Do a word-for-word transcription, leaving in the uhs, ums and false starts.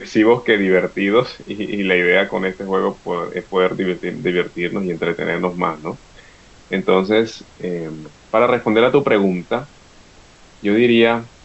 depresivos que divertidos y, y la idea con este juego po- es poder divertir- divertirnos y entretenernos más, ¿no? Entonces, eh, para responder a tu pregunta, yo diría